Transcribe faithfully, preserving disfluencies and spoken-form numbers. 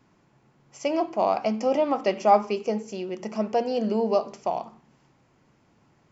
Singapore and told him of the job vacancy with the company Lu worked for